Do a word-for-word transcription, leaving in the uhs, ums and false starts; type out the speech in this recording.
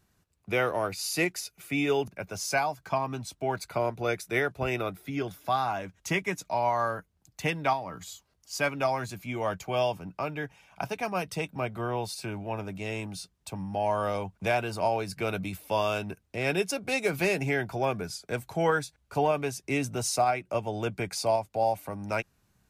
There are six fields at the South Common Sports Complex. They're playing on field five. Tickets are ten dollars. seven dollars if you are twelve and under. I think I might take my girls to one of the games tomorrow. That is always going to be fun. And it's a big event here in Columbus. Of course, Columbus is the site of Olympic softball from